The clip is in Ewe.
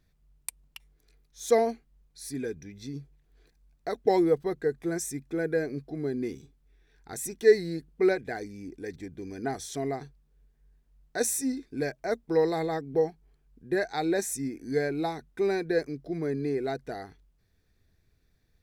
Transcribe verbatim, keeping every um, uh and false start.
Sɔ si le du dzi, ekpɔ ɣe ƒe keklẽ si klẽ ɖe ŋkume nɛ. Asikeyi kple ɖaɣi le dzodome na sɔ la. Esi le ekplɔla la gbɔ ɖe ale si ɣe la klẽ ɖe ŋkume nɛ la ta.